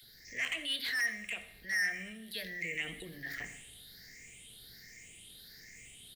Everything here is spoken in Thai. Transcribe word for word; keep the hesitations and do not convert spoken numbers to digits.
และอันนี้ทานกับน้ำเย็นหรือน้ำอุ่นนะคะ